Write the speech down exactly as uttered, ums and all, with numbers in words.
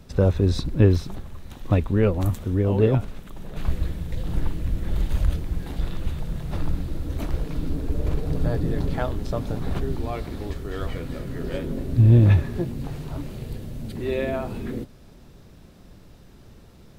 stuff is is like real, huh? The real oh, deal. Yeah. Yeah, dude, they're counting something. There's a lot of people with arrowheads out here, right? Yeah. Yeah.